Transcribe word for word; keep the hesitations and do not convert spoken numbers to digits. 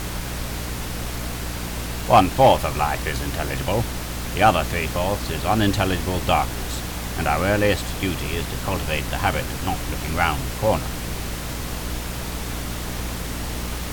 One-fourth of light is intelligible. The other three-fourths is unintelligible darkness, and our earliest duty is to cultivate the habit of not looking round the corner.